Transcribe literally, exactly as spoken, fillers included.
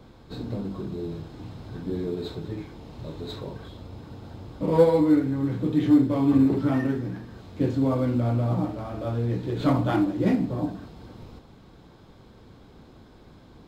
Simpatico del, del diario de Scottish, of the Scots. Oh, le Scottish un po' un lucano che tu avevi la la la la la Sant'Anna, eh, un po'.